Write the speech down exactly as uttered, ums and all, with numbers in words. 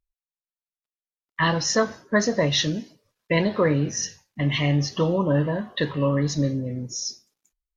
Out of self-preservation, Ben agrees and hands Dawn over to Glory's minions.